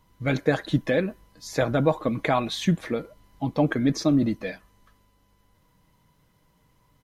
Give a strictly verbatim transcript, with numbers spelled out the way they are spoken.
Walter Kittel sert d'abord comme Karl Süpfle en tant que médecin militaire.